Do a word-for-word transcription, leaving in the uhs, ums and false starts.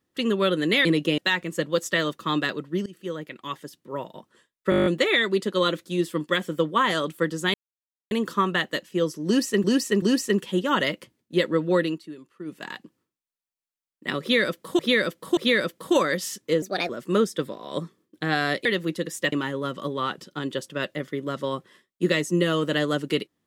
putting the world in the narrative in a game back and said what style of combat would really feel like an office brawl. From there, we took a lot of cues from Breath of the Wild for designing combat that feels loose and loose and loose and chaotic, yet rewarding to improve that. Now here, of course, here, of course, here, of course, is what I love most of all. Uh, narrative, we took a step I love a lot on just about every level. You guys know that I love a good